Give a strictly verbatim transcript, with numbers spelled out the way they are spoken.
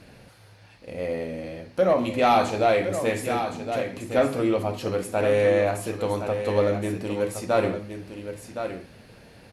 Eh, però mi piace, dai, però queste, mi piace, cioè, dai, più che altro io lo faccio per stare a stretto contatto con l'ambiente universitario.